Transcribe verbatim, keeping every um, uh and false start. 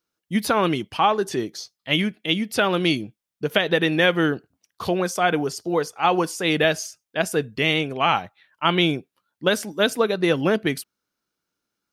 You telling me politics and you and you telling me the fact that it never coincided with sports, I would say that's that's a dang lie. I mean, let's let's look at the Olympics.